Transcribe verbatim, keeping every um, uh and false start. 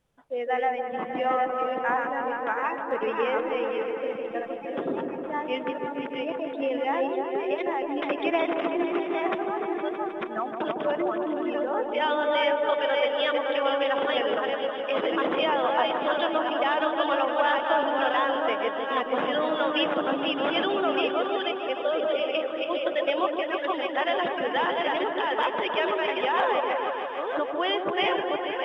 Te da la bendición y habla de paz, pero yende y el Espíritu que era ni siquiera no fue demasiado de esto, pero teníamos que volver a hacerlo. Es demasiado. A nosotros nos miraron como los guachos ignorantes, nos pusieron un obispo, nos hicieron un obispo que todos justo tenemos que desconectar a la ciudad, tenemos que quedarnos callados. No puede ser.